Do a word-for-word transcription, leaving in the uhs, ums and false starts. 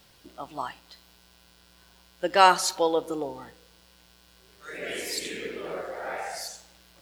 of light. The Gospel of the Lord. Praise to you, Lord Christ.